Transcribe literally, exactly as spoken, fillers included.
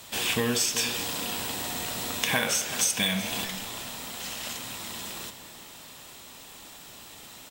First test stem.